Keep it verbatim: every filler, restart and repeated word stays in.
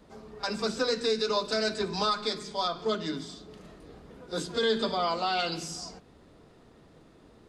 and facilitated alternative markets for our produce, the spirit of our alliance